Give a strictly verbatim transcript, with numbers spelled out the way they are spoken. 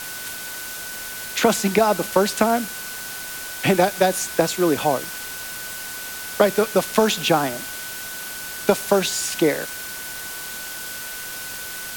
Trusting God the first time, hey, that, that's, that's really hard, right? The, the first giant, the first scare.